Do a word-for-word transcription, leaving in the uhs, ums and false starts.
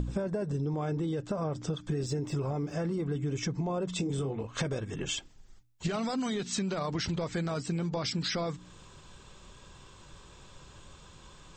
Fərdəd nümayəndə heyəti artıq Prezident İlham Əliyevlə görüşüb, Maarif Çingizoğlu xəbər verir. Yanvarın on yeddisində ABŞ Müdafiə Nazirinin baş müşaviri